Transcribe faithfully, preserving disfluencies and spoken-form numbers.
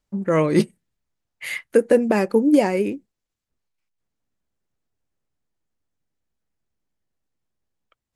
Rồi, tôi tin bà cũng vậy.